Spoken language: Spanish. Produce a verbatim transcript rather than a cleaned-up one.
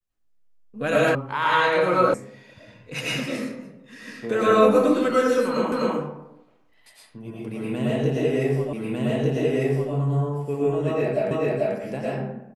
Bueno, Bueno, ah, qué fuerte. Pero Pero, ¿cuánto ¿cuánto primer teléfono, no? teléfono? Mi Mi primer primer teléfono, teléfono, mi primer teléfono fue uno de la, de la capital.